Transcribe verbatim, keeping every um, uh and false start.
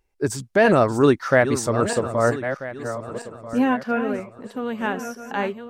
It's been a really crappy summer so far. Yeah, totally. It totally has. I